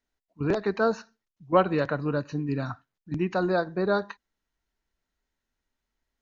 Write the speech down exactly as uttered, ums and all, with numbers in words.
Kudeaketaz guardiak arduratzen dira, mendi taldeak berak...